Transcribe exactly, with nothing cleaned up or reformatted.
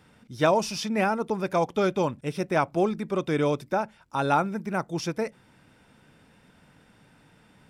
Για όσους είναι άνω των δεκαοκτώ ετών, έχετε απόλυτη προτεραιότητα, αλλά αν δεν την ακούσετε,